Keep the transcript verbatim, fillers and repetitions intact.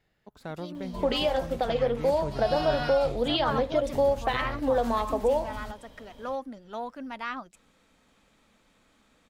குடியரசுத் தலைவருக்கோ பிரதமருக்கோ உரிய அமைச்சருக்கோ ஃபேக்ஸ் மூலமாகவோ